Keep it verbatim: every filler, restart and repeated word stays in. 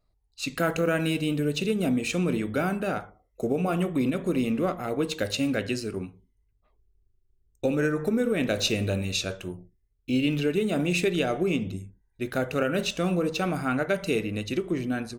kikatora n'irindiro ky'enyamaishwa muri Uganda kuba omwanya ogwine kurindwa ahabw'ekika ky'engagi zirimu. Omuri rukumi rwenda kyenda n'eshatu irindiro ry'enyamaishwa rya Bwindi rikatora n'ekitongore ky'amahanga agateeraine kirikujunaanizibwa